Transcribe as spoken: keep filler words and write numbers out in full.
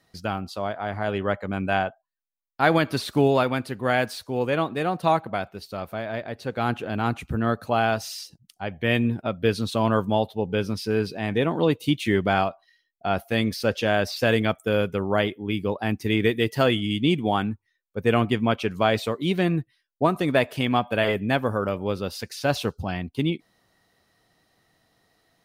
done. So I, I highly recommend that. I went to school. I went to grad school. They don't they don't talk about this stuff. I, I, I took entre- an entrepreneur class. I've been a business owner of multiple businesses, and they don't really teach you about uh, things such as setting up the the right legal entity. They, they tell you you need one, but they don't give much advice. Or even one thing that came up that I had never heard of was a successor plan. Can you